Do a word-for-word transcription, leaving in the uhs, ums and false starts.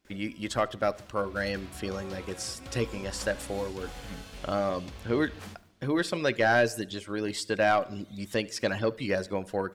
You, you talked about the program feeling like it's taking a step forward. Um, who are who are some of the guys that just really stood out and you think is going to help you guys going forward?